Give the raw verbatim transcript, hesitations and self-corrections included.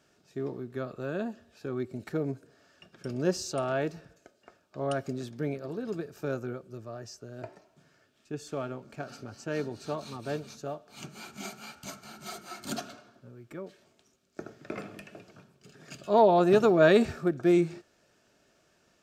See what we've got there? So we can come from this side, or I can just bring it a little bit further up the vise there, just so I don't catch my tabletop, my bench top. There we go. Or the other way would be